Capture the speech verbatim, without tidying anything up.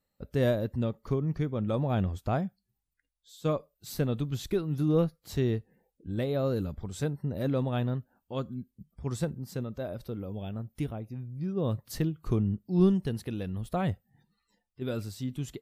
og det er, at når kunden køber en lommeregner hos dig, så sender du beskeden videre til lageret eller producenten af lommeregneren, og producenten sender derefter lommeregneren direkte videre til kunden, uden den skal lande hos dig. Det vil altså sige, at du skal